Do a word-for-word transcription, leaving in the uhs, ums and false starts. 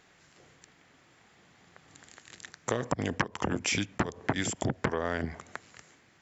как мне подключить подписку прайм